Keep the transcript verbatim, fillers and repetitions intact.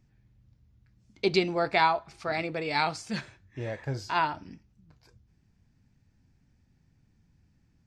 it didn't work out for anybody else. Yeah, because um,